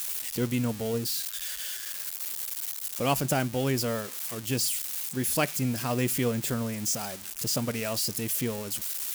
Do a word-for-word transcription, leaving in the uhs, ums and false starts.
if there would be no bullies. But oftentimes bullies are, are just reflecting how they feel internally inside to somebody else that they feel is